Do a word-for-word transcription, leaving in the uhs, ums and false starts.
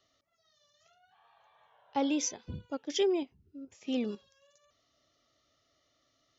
алиса покажи мне фильм